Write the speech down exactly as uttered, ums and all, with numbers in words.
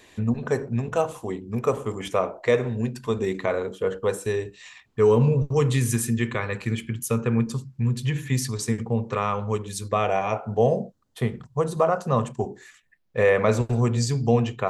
Nunca, nunca fui, nunca fui, Gustavo. Quero muito poder ir, cara. Eu acho que vai ser. Eu amo um rodízio assim de carne. Aqui no Espírito Santo é muito, muito difícil você encontrar um rodízio barato, bom. Sim, rodízio barato não, tipo, é, mas um rodízio bom de